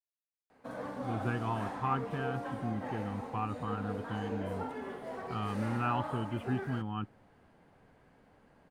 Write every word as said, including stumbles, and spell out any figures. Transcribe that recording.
the Zagaholic podcast. You can get it on Spotify and everything. And, um, and then I also just recently launched